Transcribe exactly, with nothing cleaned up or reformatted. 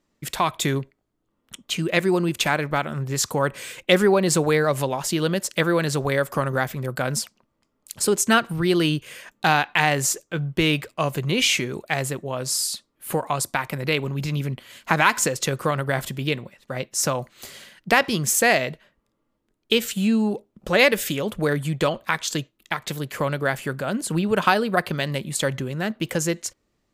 we've talked to, to everyone we've chatted about on the Discord, everyone is aware of velocity limits. Everyone is aware of chronographing their guns. So it's not really uh, as big of an issue as it was for us back in the day when we didn't even have access to a chronograph to begin with, right? So that being said, if you play at a field where you don't actually actively chronograph your guns, we would highly recommend that you start doing that, because it's